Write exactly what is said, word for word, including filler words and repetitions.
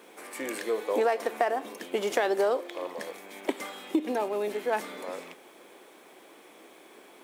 Choose goat. You like the feta? Did you try the goat? I'm not. You're not willing to try? I'm not.